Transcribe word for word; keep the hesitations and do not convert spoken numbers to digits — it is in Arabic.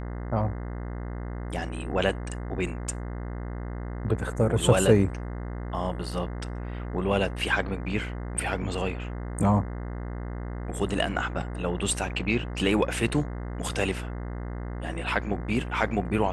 اه. يعني ولد وبنت. بتختار والولد، الشخصية. اه بالظبط، والولد في حجم كبير وفي حجم صغير. اه. وخد الأنح بقى، لو دوست على الكبير تلاقي وقفته مختلفة. يعني الحجم كبير، حجمه كبير